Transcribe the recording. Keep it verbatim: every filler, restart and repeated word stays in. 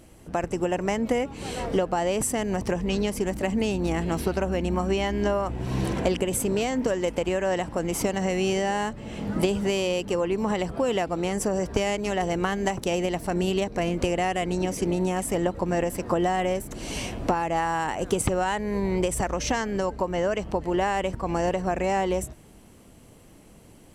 Particularmente lo padecen nuestros niños y nuestras niñas. Nosotros venimos viendo el crecimiento, el deterioro de las condiciones de vida desde que volvimos a la escuela a comienzos de este año, las demandas que hay de las familias para integrar a niños y niñas en los comedores escolares, para que se van desarrollando comedores populares, comedores barriales.